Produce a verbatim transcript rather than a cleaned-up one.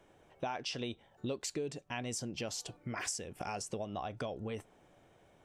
that actually looks good and isn't just massive as the one that I got with